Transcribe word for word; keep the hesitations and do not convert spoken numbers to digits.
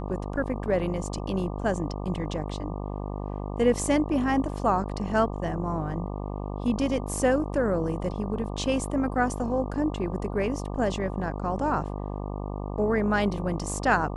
with perfect readiness to any pleasant interjection, that if sent behind the flock to help them on, he did it so thoroughly that he would have chased them across the whole country with the greatest pleasure if not called off, or reminded when to stop,